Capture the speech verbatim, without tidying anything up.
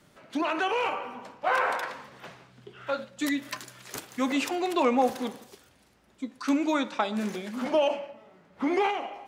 들어간다고? 아! 아 저기 여기 현금도 얼마 없고 저 금고에 다 있는데. 금고? 금고?